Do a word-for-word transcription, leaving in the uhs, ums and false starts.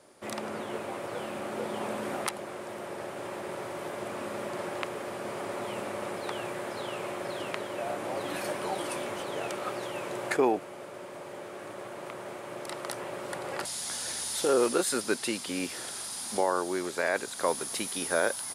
Cool. So this is the tiki bar we was at. It's called the Tiki Hut.